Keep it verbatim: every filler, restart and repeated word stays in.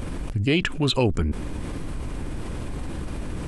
The gate was open.